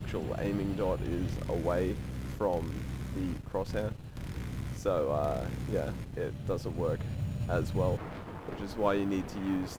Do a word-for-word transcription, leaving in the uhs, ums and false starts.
actual aiming dot is away from the crosshair. So uh, yeah, it doesn't work as well, which is why you need to use